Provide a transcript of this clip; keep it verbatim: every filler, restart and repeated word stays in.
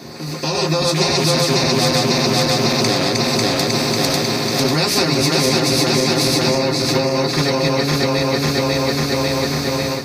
All of those cases, the rest of the